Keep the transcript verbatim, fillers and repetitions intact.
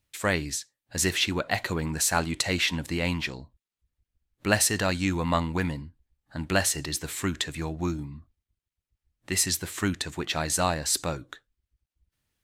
phrase as if she were echoing the salutation of the angel. Blessed are you among women, and blessed is the fruit of your womb. This is the fruit of which Isaiah spoke.